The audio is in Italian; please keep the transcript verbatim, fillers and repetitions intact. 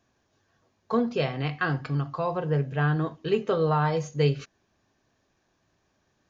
Contiene anche una cover del brano "Little Lies" dei